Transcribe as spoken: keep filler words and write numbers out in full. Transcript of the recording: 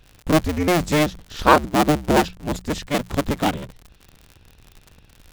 প্রতিদিনের যে স্বাদ মাদক বশ মস্তিষ্কের ক্ষতি করে।